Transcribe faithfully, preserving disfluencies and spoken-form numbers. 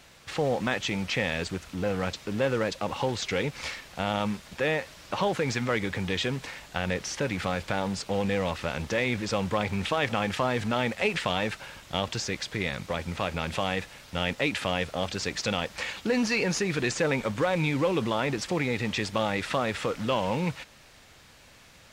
Four matching chairs with leatherette, leatherette upholstery. Um, the whole thing's in very good condition, and it's thirty-five pounds or near offer. And Dave is on Brighton five nine five nine eight five after six p m Brighton five nine five nine eight five after six tonight. Lindsay and Seaford is selling a brand new roller blind. It's forty-eight inches by five foot long.